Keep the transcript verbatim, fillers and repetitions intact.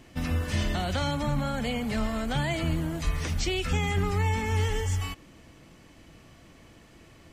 The woman in your life, she can